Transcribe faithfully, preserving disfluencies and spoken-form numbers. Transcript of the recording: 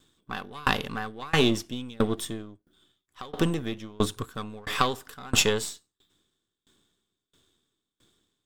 my why. And my why is being able to help individuals become more health conscious